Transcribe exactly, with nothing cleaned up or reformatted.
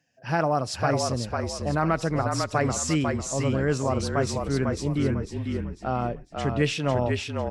had a lot of spice in it. Spice and I'm not talking about spicy, although there is a lot of spicy food in the Indian, uh, traditional